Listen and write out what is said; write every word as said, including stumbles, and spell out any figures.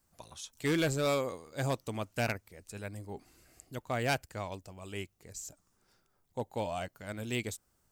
valossa? Kyllä se on ehdottoman tärkeää, sillä niin kuin joka jätkä on oltava liikkeessä koko aika ja ne liike